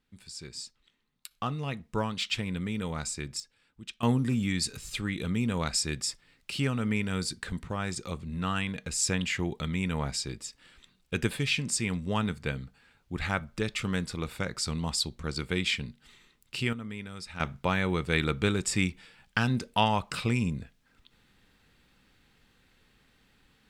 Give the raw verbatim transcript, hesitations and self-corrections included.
Emphasis. Unlike branch-chain amino acids, which only use three amino acids, Kion aminos comprise of nine essential amino acids. A deficiency in one of them would have detrimental effects on muscle preservation. Kion aminos have bioavailability and are clean.